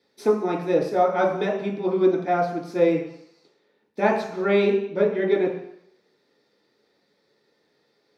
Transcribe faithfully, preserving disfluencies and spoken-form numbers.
something like this. I've met people who in the past would say, that's great, but you're going to